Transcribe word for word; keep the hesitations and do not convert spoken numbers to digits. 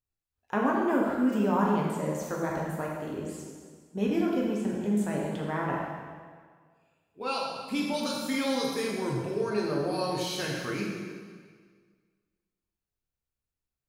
I want to know who the audience is for weapons like these. Maybe it'll give me some insight into Rada. Well, people that feel that they were born in the wrong century,